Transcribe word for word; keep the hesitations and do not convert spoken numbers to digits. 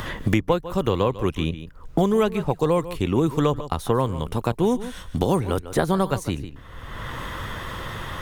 বিপক্ষ দলৰ প্ৰতি অনুৰাগীসকলৰ খেলুৱৈসুলভ আচৰণ নথকাটো বৰ লজ্জাজনক আছিল।